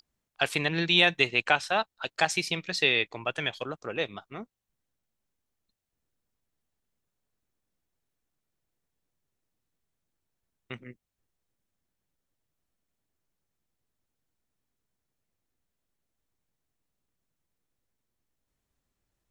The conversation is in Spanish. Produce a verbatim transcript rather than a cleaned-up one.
al final del día, desde casa, a- casi siempre se combate mejor los problemas, ¿no? Ujú.